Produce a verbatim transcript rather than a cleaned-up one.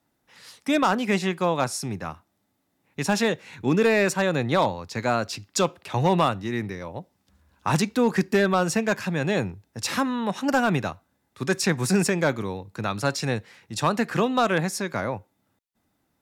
꽤 많이 계실 것 같습니다. 사실 오늘의 사연은요, 제가 직접 경험한 일인데요. 아직도 그때만 생각하면은 참 황당합니다. 도대체 무슨 생각으로 그 남사친은 저한테 그런 말을 했을까요?